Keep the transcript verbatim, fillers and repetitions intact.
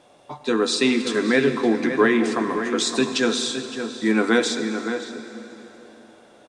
Doctor received her medical degree from a prestigious university.